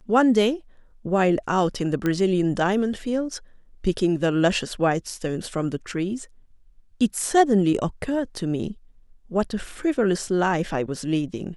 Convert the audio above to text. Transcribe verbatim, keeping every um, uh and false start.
One day, while out in the Brazilian diamond fields, picking the luscious white stones from the trees, it suddenly occurred to me what a frivolous life I was leading.